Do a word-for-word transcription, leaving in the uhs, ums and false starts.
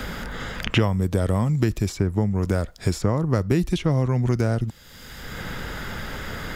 جامه دران بیت سوم رو در حصار و بیت چهارم رو در